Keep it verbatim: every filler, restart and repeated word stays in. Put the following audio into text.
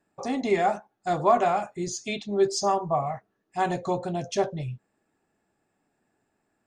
In India, a vada is eaten with sambar and a coconut chutney.